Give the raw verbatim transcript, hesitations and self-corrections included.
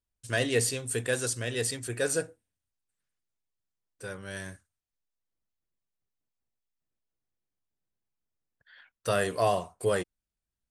اسماعيل ياسين في كذا، اسماعيل ياسين في كذا. تمام. طيب اه كويس.